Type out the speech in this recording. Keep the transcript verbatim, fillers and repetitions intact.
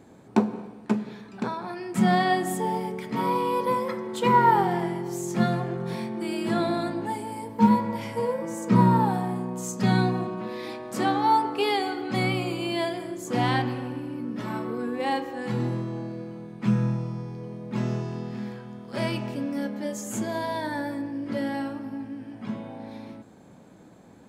Sundown.